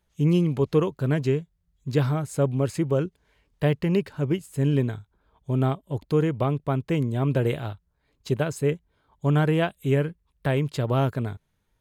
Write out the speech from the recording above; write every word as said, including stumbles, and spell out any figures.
ᱤᱧᱤᱧ ᱵᱚᱛᱚᱨᱚᱜ ᱠᱟᱱᱟ ᱡᱮ ᱡᱟᱦᱟᱸ ᱥᱟᱵᱢᱚᱨᱥᱤᱵᱚᱞ ᱴᱟᱭᱴᱮᱱᱤᱠ ᱦᱟᱹᱵᱤᱡ ᱥᱮᱱ ᱞᱮᱱᱟ ᱚᱱᱟ ᱚᱠᱛᱚᱨᱮ ᱵᱟᱝ ᱯᱟᱱᱛᱮ ᱧᱟᱢ ᱫᱟᱲᱮᱭᱟᱜᱼᱟ ᱪᱮᱫᱟᱜ ᱥᱮ ᱚᱱᱟ ᱨᱮᱭᱟᱜ ᱮᱭᱟᱨ ᱴᱟᱭᱤᱢ ᱪᱟᱵᱟ ᱟᱠᱟᱱᱟ ᱾